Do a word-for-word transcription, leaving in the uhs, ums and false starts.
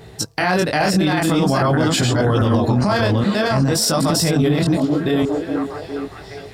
added as needed for the water production or the local climate, and this self-contained unit